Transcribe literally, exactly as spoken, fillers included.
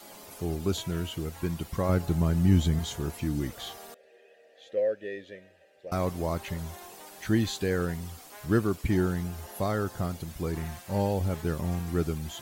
for listeners who have been deprived of my musings for a few weeks. Stargazing, cloud watching, tree staring, river peering, fire contemplating, all have their own rhythms